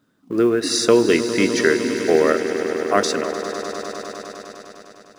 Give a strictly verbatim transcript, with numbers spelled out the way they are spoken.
Lewis solely featured for Arsenal.